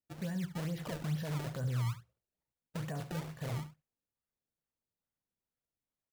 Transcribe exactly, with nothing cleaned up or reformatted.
Joan Parisko Kontserbatorioan, eta operak ere.